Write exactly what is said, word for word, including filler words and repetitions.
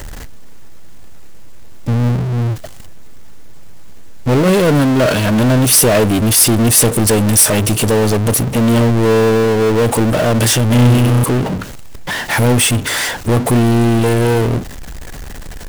والله انا لا يعني انا نفسي عادي، نفسي نفسي اكل زي الناس عادي كده واظبط الدنيا و- واكل بقى بشاميل، واكل حواوشي، واكل